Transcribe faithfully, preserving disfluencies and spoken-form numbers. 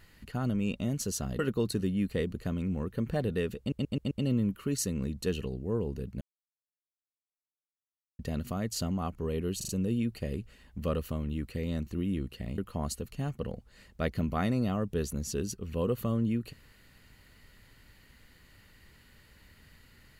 economy and society, critical to the U K becoming more competitive in, in, in an increasingly digital world. It identified some operators in the U K, Vodafone U K and three U K, their cost of capital. By combining our businesses, Vodafone U K